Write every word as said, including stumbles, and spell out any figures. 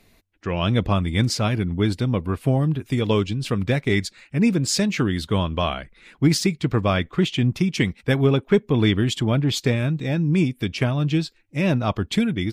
Drawing upon the insight and wisdom of Reformed theologians from decades and even centuries gone by, we seek to provide Christian teaching that will equip believers to understand and meet the challenges and opportunities